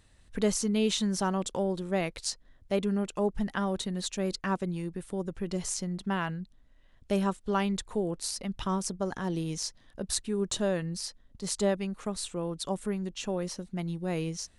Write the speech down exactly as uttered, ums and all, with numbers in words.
Predestinations are not all direct. They do not open out in a straight avenue before the predestined man. They have blind courts, impassable alleys, obscure turns, disturbing crossroads offering the choice of many ways.